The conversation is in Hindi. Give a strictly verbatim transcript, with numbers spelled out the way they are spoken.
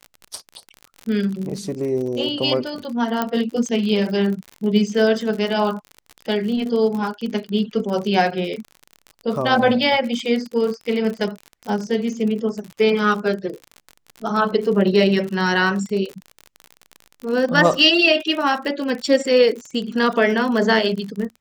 हम्म। इसीलिए नहीं, तुम। ये तो तुम्हारा बिल्कुल सही है। अगर रिसर्च वगैरह और करनी है तो वहाँ की तकनीक तो बहुत ही आगे है। तो अपना बढ़िया हाँ। है विशेष कोर्स के लिए, मतलब अवसर भी सीमित हो सकते हैं यहाँ पर, तो वहां पे तो बढ़िया ही है, अपना आराम से। ब- बस हाँ। यही है कि वहां पे तुम अच्छे से सीखना पढ़ना, मजा आएगी तुम्हें।